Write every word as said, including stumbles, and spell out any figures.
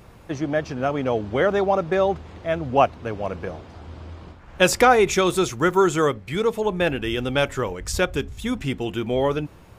As you mentioned, now we know where they want to build and what they want to build. As Sky eight shows us, rivers are a beautiful amenity in the metro, except that few people do more than